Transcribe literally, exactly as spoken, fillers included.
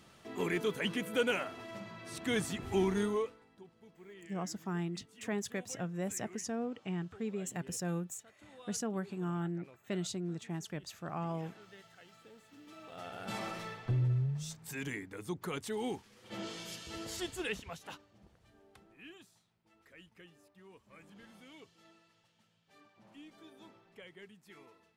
You'll also find transcripts of this episode and previous episodes. We're still working on finishing the transcripts for all.